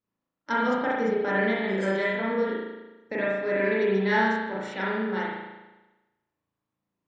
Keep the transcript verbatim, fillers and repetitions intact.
Ambos participaron en el Royal Rumble, pero fueron eliminados por Shawn Michaels.